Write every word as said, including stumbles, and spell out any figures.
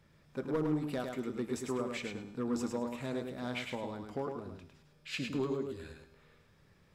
that one week after the biggest eruption, there was a volcanic ash fall in Portland. She blew again.